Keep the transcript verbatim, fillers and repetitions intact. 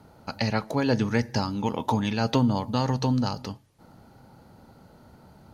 Era quella di un rettangolo con il lato nord arrotondato.